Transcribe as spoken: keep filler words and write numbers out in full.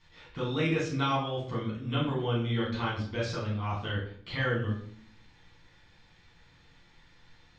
The latest novel from number one New York Times bestselling author Karen